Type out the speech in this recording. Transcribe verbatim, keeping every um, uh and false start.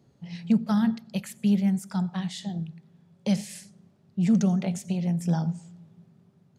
You can't experience compassion if you don't experience love.